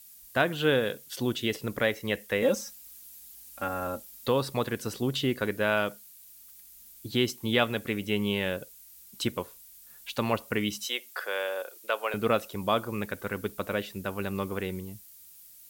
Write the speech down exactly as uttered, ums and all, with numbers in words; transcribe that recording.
Также в случае, если на проекте нет ТС, то смотрятся случаи, когда есть неявное приведение типов, что может привести к довольно дурацким багам, на которые будет потрачено довольно много времени.